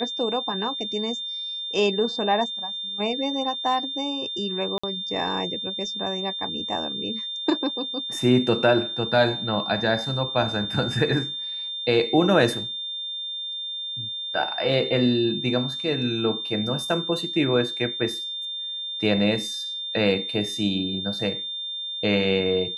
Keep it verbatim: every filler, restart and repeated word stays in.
resto de Europa, ¿no? Que tienes eh, luz solar hasta las nueve de la tarde y luego ya yo creo que es hora de ir a camita a dormir. Sí, total, total. No, allá eso no pasa. Entonces, eh, uno, eso. Ah, eh, el, digamos que lo que no es tan positivo es que pues tienes eh, que si, no sé, eh,